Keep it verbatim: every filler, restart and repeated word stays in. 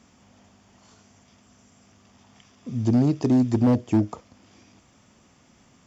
дмитрий гнатюк